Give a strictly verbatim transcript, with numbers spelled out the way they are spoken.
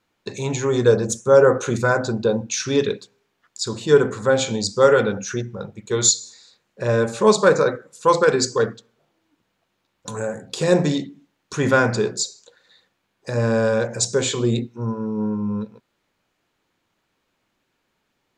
the injury that it's better prevented than treated. So here the prevention is better than treatment, because uh, frostbite, like, frostbite is quite, uh, can be prevented, uh, especially um,